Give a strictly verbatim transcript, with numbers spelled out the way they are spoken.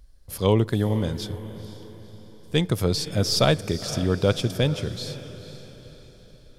Vrolijke jonge mensen. Think of us as sidekicks to your Dutch adventures.